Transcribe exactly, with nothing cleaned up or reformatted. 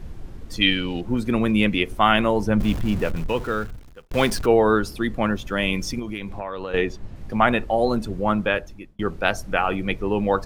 to who's going to win the N B A Finals, M V P Devin Booker, the point scorers, three-pointers drained, single-game parlays. Combine it all into one bet to get your best value, make it a little more